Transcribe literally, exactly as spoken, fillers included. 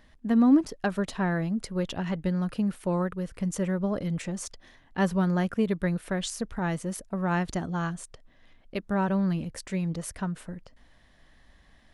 The moment of retiring, to which I had been looking forward with considerable interest, as one likely to bring fresh surprises, arrived at last. It brought only extreme discomfort.